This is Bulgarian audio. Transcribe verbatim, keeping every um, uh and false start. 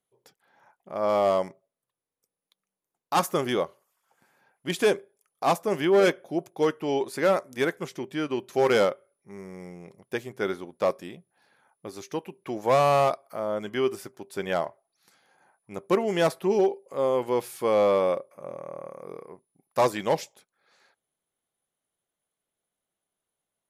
Астън Вила. Вижте, Астън Вила е клуб, който сега директно ще отида да отворя м- техните резултати, защото това а, не бива да се подценява. На първо място а, в а, а, тази нощ